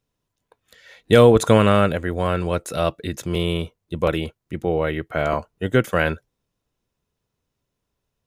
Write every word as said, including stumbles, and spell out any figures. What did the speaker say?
Yo, what's going on, everyone? What's up? It's me, your buddy, your boy, your pal, your good friend.